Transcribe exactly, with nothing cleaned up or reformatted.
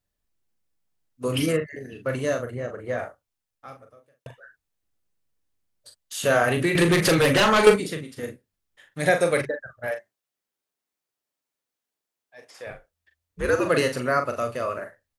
बोलिए। बढ़िया बढ़िया बढ़िया। आप बताओ क्या। अच्छा, रिपीट रिपीट चल रहे हैं क्या हम आगे पीछे पीछे? मेरा तो बढ़िया चल रहा है। अच्छा। मेरा तो बढ़िया चल रहा है, आप बताओ क्या हो रहा है।